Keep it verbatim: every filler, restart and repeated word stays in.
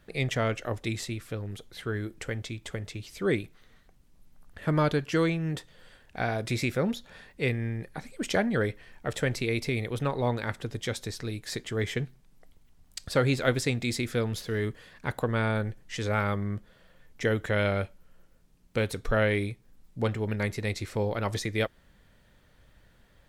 in charge of D C Films through twenty twenty-three. Hamada joined uh, D C Films in, I think it was January of twenty eighteen. It was not long after the Justice League situation. So he's overseen D C Films through Aquaman, Shazam, Joker, Birds of Prey, Wonder Woman nineteen eighty-four, and obviously the